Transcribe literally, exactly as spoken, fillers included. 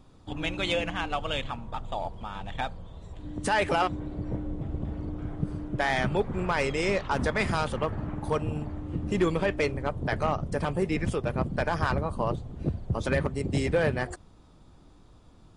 คอมเมนต์ก็เยอะนะฮะเราก็เลยทำบัคสองออกมานะครับใช่ครับแต่มุกใหม่นี้อาจจะไม่ฮาสำหรับคนที่ดูไม่ค่อยเป็นนะครับแต่ก็จะทำให้ดีที่สุดนะครับแต่ถ้าฮาแล้วก็ขอขอแสดงความยินดีด้วยนะ